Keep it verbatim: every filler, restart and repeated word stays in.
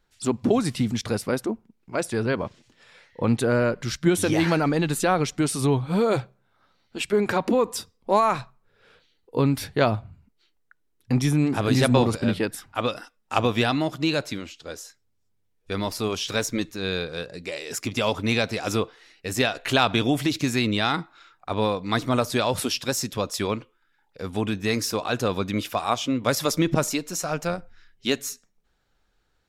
so positiven Stress, weißt du? Weißt du ja selber. Und äh, du spürst dann ja. irgendwann am Ende des Jahres, spürst du so, ich bin kaputt. Oh. Und ja, in diesem, aber in diesem ich Modus auch, bin ich jetzt. Aber, aber wir haben auch negativen Stress. Wir haben auch so Stress mit, äh, es gibt ja auch negativ, also ist ja klar, beruflich gesehen ja, aber manchmal hast du ja auch so Stresssituationen, wo du denkst so, Alter, wollt ihr mich verarschen? Weißt du, was mir passiert ist, Alter? Jetzt